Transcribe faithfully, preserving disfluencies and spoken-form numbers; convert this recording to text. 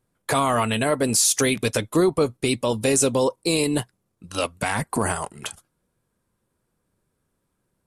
Car on an urban street with a group of people visible in the background.